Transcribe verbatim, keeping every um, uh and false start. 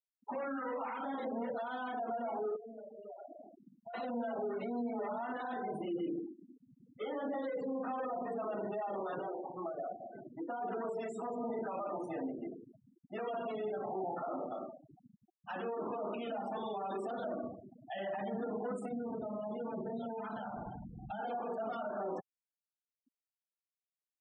كل عمل ابن آدم له فإنه لي وأنا أجزي به. إذا تلتو كورا في زمن خيار مدى محمد يتاجه سيسوس من كبار مسيانيك يوكي لنه مكرمة أدور خلقيل صلى الله عليه وسلم أي حديث القدسي متضمن جل وعلا أنا تبارك